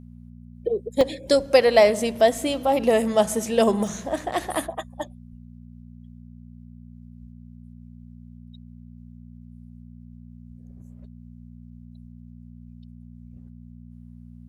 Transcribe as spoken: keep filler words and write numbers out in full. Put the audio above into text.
Tú, tú, pero la de Sipa Sipa y lo demás es Loma.